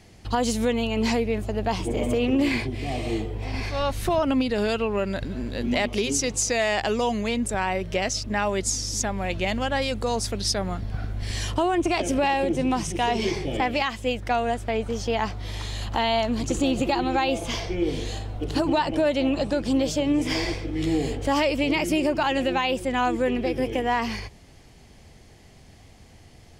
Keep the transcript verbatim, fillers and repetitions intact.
I was just running and hoping for the best, it seemed. For four hundred meter hurdle run athletes, it's uh, a long winter, I guess. Now it's summer again. What are your goals for the summer? I want to get to Worlds in Moscow. It's every athlete's goal, I suppose, this year. Um, I just need to get on my race, put work good in good conditions. So hopefully next week I've got another race and I'll run a bit quicker there.